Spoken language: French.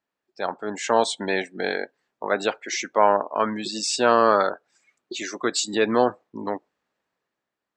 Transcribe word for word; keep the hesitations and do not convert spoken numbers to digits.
C'était un peu une chance, mais je mais on va dire que je suis pas un un musicien, heu, qui joue quotidiennement, donc